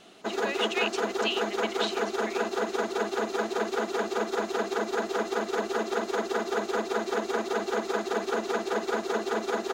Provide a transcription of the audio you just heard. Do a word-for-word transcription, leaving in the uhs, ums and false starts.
She'll go straight to the Dean the minute she is free.